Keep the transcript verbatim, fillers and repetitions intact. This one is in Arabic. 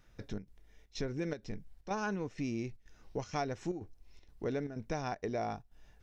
شرذمة طعنوا فيه وخالفوه، ولما انتهى إلى